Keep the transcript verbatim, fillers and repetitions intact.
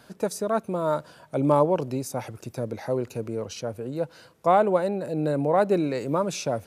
التفسيرات مع الماوردي صاحب الكتاب الحاوي الكبير الشافعية قال وإن أن مراد الإمام الشافعي